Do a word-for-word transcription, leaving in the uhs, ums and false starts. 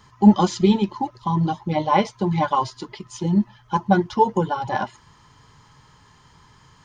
Um aus wenig Hubraum noch mehr Leistung herauszukitzeln, hat man Turbolader erfunden.